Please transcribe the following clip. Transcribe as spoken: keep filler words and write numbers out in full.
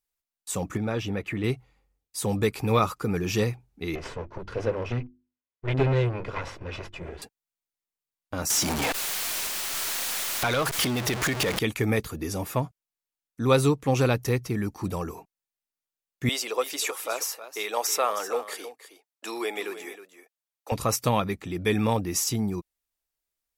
Son plumage immaculé, son bec noir comme le jais et son cou très allongé lui donnaient une grâce majestueuse. Un cygne. Alors qu'il n'était plus qu'à quelques mètres des enfants, l'oiseau plongea la tête et le cou dans l'eau. Puis il refit surface et lança un long cri, doux et mélodieux, contrastant avec les bêlements des cygnes